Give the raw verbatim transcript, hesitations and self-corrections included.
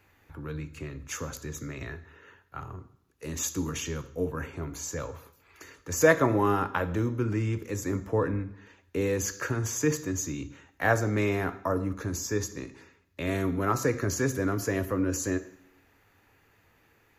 I really can trust this man um, in stewardship over himself. The second one I do believe is important is consistency. As a man, are you consistent? And when I say consistent, I'm saying from the sense